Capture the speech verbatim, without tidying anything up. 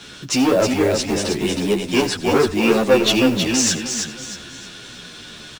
Dear of yours, Mister Idiot, is worthy of a genius.